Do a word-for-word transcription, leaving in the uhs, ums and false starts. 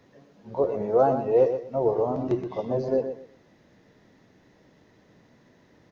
ngo imibanire n'u Burundi ikomeze